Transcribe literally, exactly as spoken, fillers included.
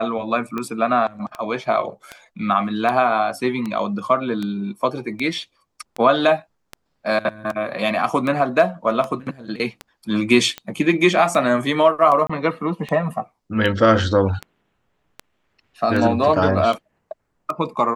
هل والله الفلوس اللي انا محوشها او معمل لها سيفنج او ادخار لفتره الجيش، ولا آه يعني اخد منها لده ولا اخد منها لايه للجيش؟ اكيد الجيش احسن. انا في مره هروح من غير فلوس مش هينفع، ما ينفعش طبعا، لازم فالموضوع بيبقى تتعايش. اخد قرارات